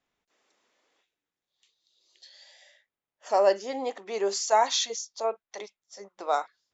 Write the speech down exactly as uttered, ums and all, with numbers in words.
холодильник бирюса шестьсот тридцать два